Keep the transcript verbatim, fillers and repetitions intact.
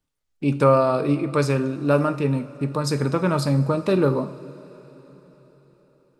y, toda, y, y pues él las mantiene tipo en secreto que no se den cuenta y luego